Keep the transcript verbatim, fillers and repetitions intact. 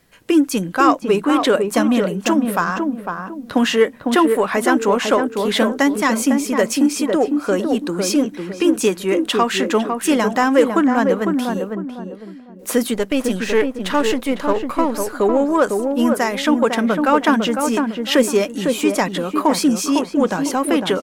并警告违规者将面临重罚。同时，政府还将着手提升单价信息的清晰度和易读性，并解决超市中计量单位混乱的问题。此举的背景是，超市巨头 C O S 和 Woolworths 因在生活成本高涨之际，涉嫌以虚假折扣信息误导消费者，